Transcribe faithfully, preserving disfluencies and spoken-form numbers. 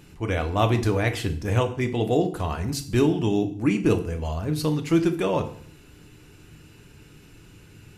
put our love into action to help people of all kinds build or rebuild their lives on the truth of God.